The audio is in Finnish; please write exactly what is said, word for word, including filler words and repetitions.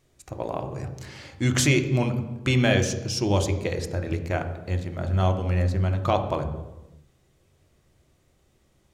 lauluja. Yksi mun pimeyssuosikeista, eli ensimmäisen albumin ensimmäinen kappale,